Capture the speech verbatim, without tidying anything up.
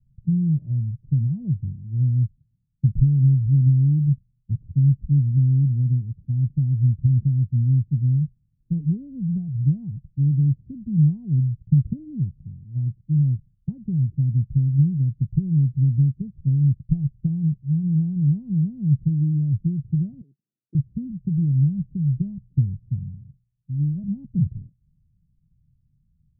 scheme of chronology where the pyramids were made, the Sphinx was made, whether it was five thousand, ten thousand years ago. But where was that gap where there should be knowledge continuously? Like, you know, my grandfather told me that the pyramids were built this way, and it's passed on, on and on and on and on until we are here today. It seems to be a massive gap there somewhere. What happened to it?